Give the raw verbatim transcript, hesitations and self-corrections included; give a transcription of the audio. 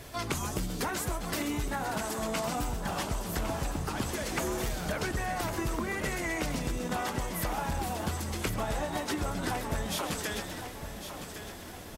Can't stop me now. Every day I feel winning. I'm on fire. My energy online tension.